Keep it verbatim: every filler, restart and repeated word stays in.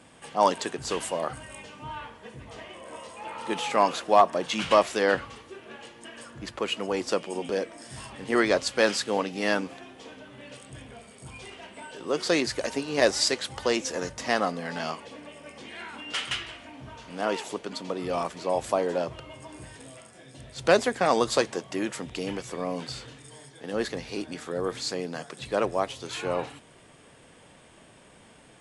I only took it so far. Good strong squat by G-Buff there. He's pushing the weights up a little bit. And here we got Spence going again. It looks like he's, I think he has six plates and a ten on there now. And now he's flipping somebody off. He's all fired up. Spencer kind of looks like the dude from Game of Thrones. I know he's going to hate me forever for saying that, but you got to watch this show.